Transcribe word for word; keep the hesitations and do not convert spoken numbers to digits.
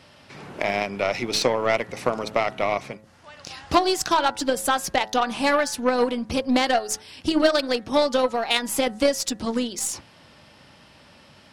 and uh, he was so erratic the farmers backed off. And police caught up to the suspect on Harris Road in Pitt Meadows. He willingly pulled over and said this to police.